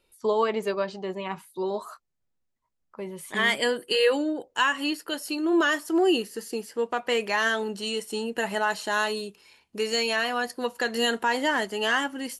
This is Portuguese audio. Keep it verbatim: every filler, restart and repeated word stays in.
Flores, eu gosto de desenhar flor, coisa Ah, assim. eu, eu arrisco assim no máximo isso, assim, se for pra pegar um dia assim pra relaxar e desenhar, eu acho que eu vou ficar desenhando paisagem, árvores,